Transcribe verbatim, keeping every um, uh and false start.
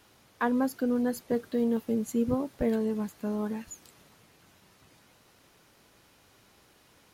Armas con un aspecto inofensivo pero devastadoras.